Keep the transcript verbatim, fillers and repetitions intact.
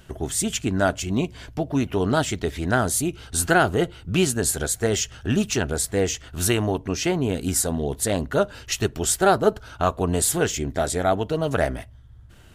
върху всички начини, по които нашите финанси, здраве, бизнес растеж, личен растеж, взаимоотношения и самооценка ще пострадат, ако не свършим тази работа на време.